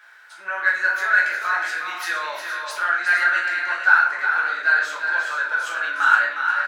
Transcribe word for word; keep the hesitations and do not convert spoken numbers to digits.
Un'organizzazione che fa un servizio straordinariamente importante, che è quello di dare soccorso alle persone in mare.